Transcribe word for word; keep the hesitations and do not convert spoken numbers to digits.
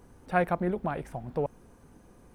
ใช่ครับมีลูกหมาอีกสองตัว